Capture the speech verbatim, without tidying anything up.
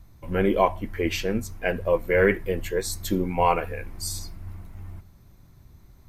of many occupations and of varied interests to Monaghan's.